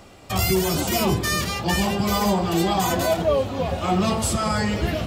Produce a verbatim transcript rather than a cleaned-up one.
Abdul Wasil of Opera on Award alongside